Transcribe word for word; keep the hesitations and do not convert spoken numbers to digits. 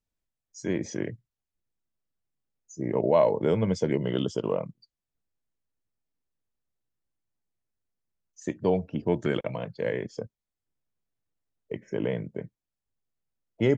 Sí, sí, sí, oh, wow, ¿de dónde me salió Miguel de Cervantes? Sí, Don Quijote de la Mancha, esa, excelente. ¿Qué